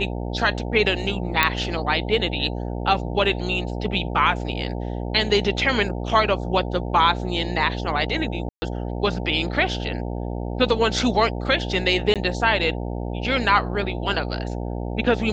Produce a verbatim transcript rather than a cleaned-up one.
tried to create a new national identity of what it means to be Bosnian. And they determined part of what the Bosnian national identity was, was being Christian. So the ones who weren't Christian, they then decided, you're not really one of us, because we